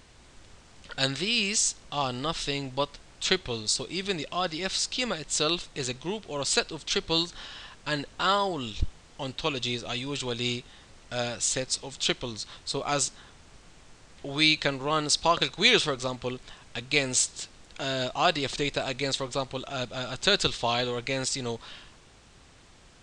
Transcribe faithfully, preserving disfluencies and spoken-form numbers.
and these are nothing but triples. So even the R D F schema itself is a group or a set of triples, and all ontologies are usually uh, sets of triples. So as we can run Sparkle queries, for example, against uh, R D F data, against, for example, a, a, a turtle file, or against, you know,